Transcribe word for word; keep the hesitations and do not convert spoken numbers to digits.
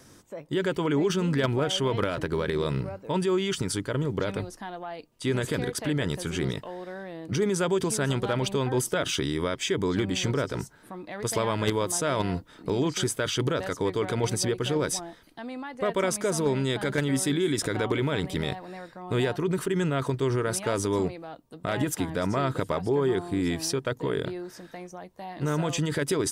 «Я готовлю ужин для младшего брата», — говорил он. Он делал яичницу и кормил брата. Тина Хендрикс, племянница Джимми. Джимми заботился о нем, потому что он был старше и вообще был любящим братом. По словам моего отца, он лучший старший брат, какого только можно себе пожелать. Папа рассказывал мне, как они веселились, когда были маленькими. Но и о трудных временах он тоже рассказывал. О детских домах, о побоях и все такое. Нам очень не хотелось